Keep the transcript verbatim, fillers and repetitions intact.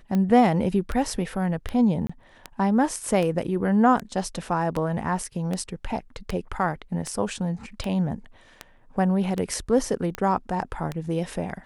And then, if you press me for an opinion, I must say that you were not justifiable in asking Mister Peck to take part in a social entertainment when we had explicitly dropped that part of the affair.